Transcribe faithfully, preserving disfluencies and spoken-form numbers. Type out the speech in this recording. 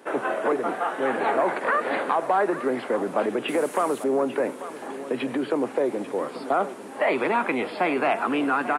Wait a minute, wait a minute. Okay, I'll buy the drinks for everybody, but you got to promise me one thing. That you do some of Fagin for us, huh? David, how can you say that? I mean, I...